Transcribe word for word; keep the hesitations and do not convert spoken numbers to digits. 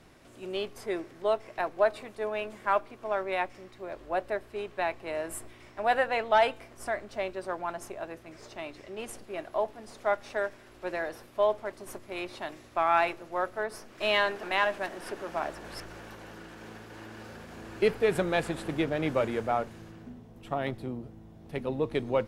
You need to look at what you're doing, how people are reacting to it, what their feedback is, and whether they like certain changes or want to see other things change. It needs to be an open structure where there is full participation by the workers and the management and supervisors. If there's a message to give anybody about trying to take a look at what